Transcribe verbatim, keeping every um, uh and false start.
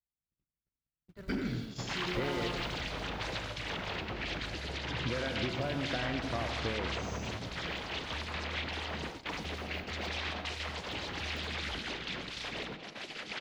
Yes, there are different kinds of faith.